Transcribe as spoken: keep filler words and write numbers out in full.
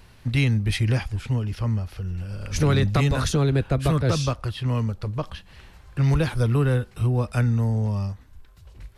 دين باش يلاحظوا شنو اللي فما في شنو اللي يطبق شنو اللي ما يطبقش شنو يطبق شنو ما يطبقش. الملاحظة الأولى هو أنه